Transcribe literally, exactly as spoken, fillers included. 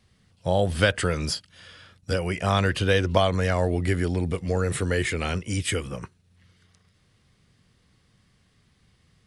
all veterans that we honor today. The bottom of the hour will give you a little bit more information on each of them.